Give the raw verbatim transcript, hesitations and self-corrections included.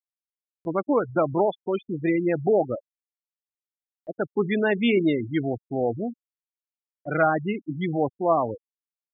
Что такое добро с точки зрения Бога? Это повиновение Его Слову ради Его славы.